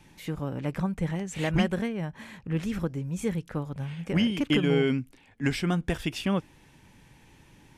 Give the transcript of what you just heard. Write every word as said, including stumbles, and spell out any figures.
sur la Grande Thérèse, la Madre, oui. le livre des miséricordes. Oui, Quelques et le, le chemin de perfection.